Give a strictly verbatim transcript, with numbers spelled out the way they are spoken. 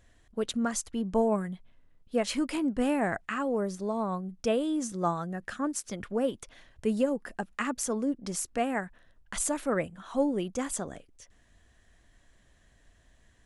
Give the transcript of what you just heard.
which must be borne. Yet who can bear hours long, days long, a constant weight, the yoke of absolute despair, a suffering wholly desolate?